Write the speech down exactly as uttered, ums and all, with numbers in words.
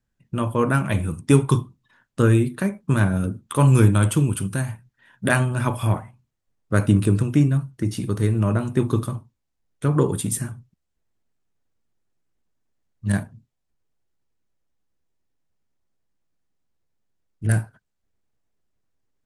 nó có đang ảnh hưởng tiêu cực tới cách mà con người nói chung của chúng ta đang học hỏi và tìm kiếm thông tin không? Thì chị có thấy nó đang tiêu cực không? Góc độ của chị sao? Dạ, dạ,